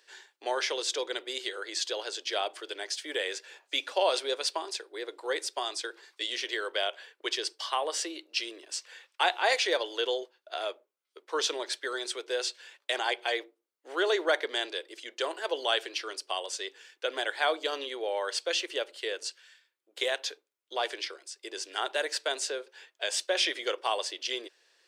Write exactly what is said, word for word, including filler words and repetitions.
Marshall is still going to be here. He still has a job for the next few days because we have a sponsor. We have a great sponsor that you should hear about, which is Policy Genius. I, I actually have a little uh, personal experience with this, and I, I really recommend it. If you don't have a life insurance policy, doesn't matter how young you are, especially if you have kids, get life insurance. It is not that expensive, especially if you go to Policy Genius.